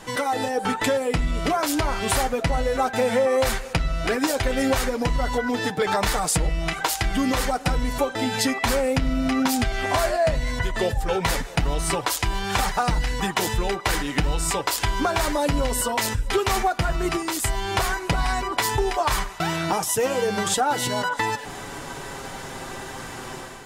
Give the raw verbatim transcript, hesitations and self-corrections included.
Caleb B K, one más, tú sabes cuál es la que es. Le dije que le iba a demostrar con múltiples cantazos. You know what I'm me fucking shit, man. Oye, digo flow monstruoso. Digo flow peligroso. Malamañoso. You know what I'm me this. Bang bang, boom. Hacer muchacha.